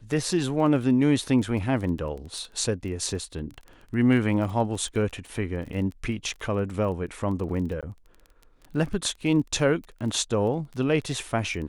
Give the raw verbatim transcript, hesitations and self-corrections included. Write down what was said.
"This is one of the newest things we have in dolls," said the assistant, removing a hobble-skirted figure in peach-coloured velvet from the window. "Leopard skin toque and stole, the latest fashion.